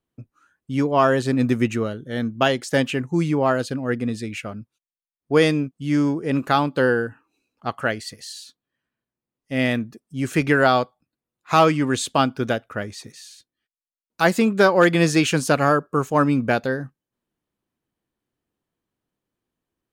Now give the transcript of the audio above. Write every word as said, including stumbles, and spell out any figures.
you are as an individual, and by extension, who you are as an organization when you encounter a crisis and you figure out how you respond to that crisis. I think the organizations that are performing better